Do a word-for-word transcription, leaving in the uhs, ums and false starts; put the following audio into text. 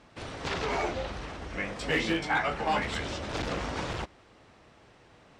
Mission accomplished.